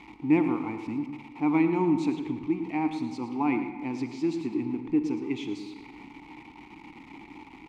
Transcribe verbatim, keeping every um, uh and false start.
Never, I think, have I known such complete absence of light as existed in the pits of Ischus.